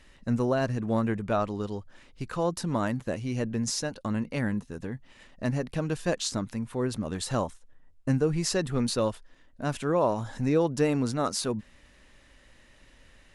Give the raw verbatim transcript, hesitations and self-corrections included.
and the lad had wandered about a little, he called to mind that he had been sent on an errand thither, and had come to fetch something for his mother's health. And though he said to himself, "After all, the old dame was not so